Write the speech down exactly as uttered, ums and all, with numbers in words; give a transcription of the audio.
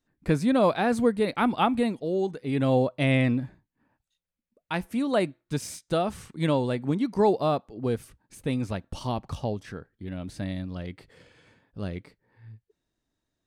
Because, you know, as we're getting, I'm I'm getting old, you know, and I feel like the stuff, you know, like when you grow up with things like pop culture, you know what I'm saying? Like, like